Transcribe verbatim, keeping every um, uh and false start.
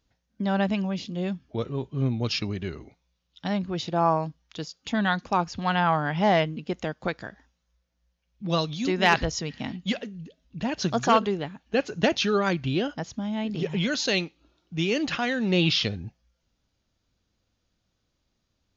You know what I think we should do? What What should we do? I think we should all just turn our clocks one hour ahead to get there quicker. Well, you do that this weekend. Yeah, that's a. Let's good, all do that. That's that's your idea. That's my idea. You're saying the entire nation